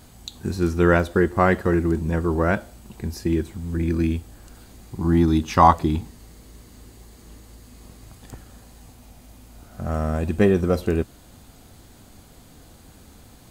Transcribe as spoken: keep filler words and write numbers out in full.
This is the Raspberry Pi coated with Never Wet. You can see it's really, really chalky. Uh, I debated the best way to